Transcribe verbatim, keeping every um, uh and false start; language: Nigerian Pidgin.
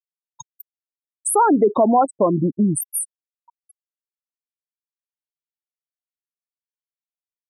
Sun dey comot from the east.